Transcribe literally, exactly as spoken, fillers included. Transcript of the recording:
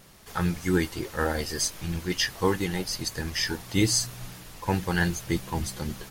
Ambiguity arises in which coordinate system should these components be constant.